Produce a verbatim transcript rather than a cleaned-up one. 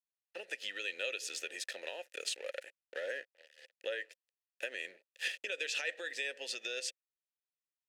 I don't think he really notices that he's coming off this way, right? Like, I mean, you know, there's hyper examples of this.